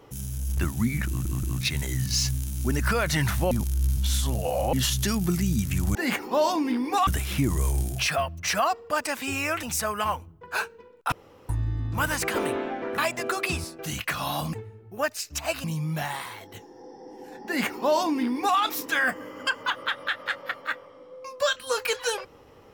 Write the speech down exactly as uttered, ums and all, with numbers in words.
The real illusion is, when the curtain falls, you saw, you still believe you were. They call me Mo- the hero. Chop, chop, Butterfield, so long. uh, Mother's coming. Hide the cookies. They call me. What's taking me mad? They call me Monster. But look at them.